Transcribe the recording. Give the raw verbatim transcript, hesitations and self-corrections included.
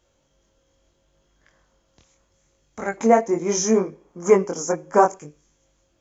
проклятый режим вентер загадки